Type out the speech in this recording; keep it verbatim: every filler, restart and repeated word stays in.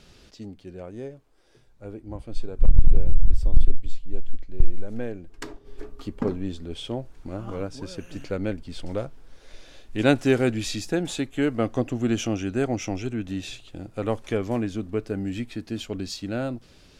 Qui est derrière, avec, mais enfin c'est la partie là, essentielle puisqu'il y a toutes les lamelles qui produisent le son. Hein, ah, voilà, c'est ouais. ces petites lamelles qui sont là. Et l'intérêt du système, c'est que ben, quand on voulait changer d'air, on changeait de disque. Hein, alors qu'avant, les autres boîtes à musique, c'était sur des cylindres.